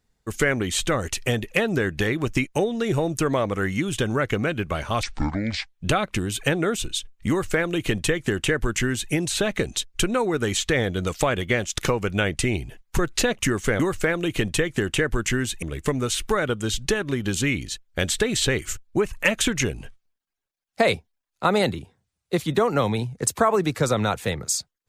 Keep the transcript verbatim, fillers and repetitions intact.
Your families start and end their day with the only home thermometer used and recommended by hospitals, doctors, and nurses. Your family can take their temperatures in seconds to know where they stand in the fight against COVID nineteen. Protect your family. Your family can take their temperatures from the spread of this deadly disease and stay safe with Exergen. Hey, I'm Andy. If you don't know me, it's probably because I'm not famous.